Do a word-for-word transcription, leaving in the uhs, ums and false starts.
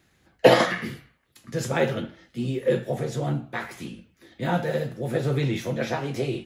Des Weiteren die äh, Professoren Bhakti, ja, der Professor Willich von der Charité,